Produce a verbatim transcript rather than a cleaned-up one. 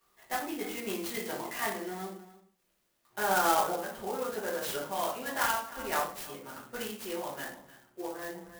当地的居民是怎么看的呢？呃，我们投入这个的时候，因为大家不了解嘛，不理解我们，我们